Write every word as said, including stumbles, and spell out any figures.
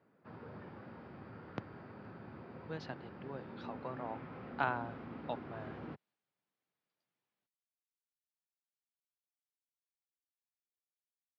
เมื่อฉันเห็นด้วยเขาก็ร้องอาออกมา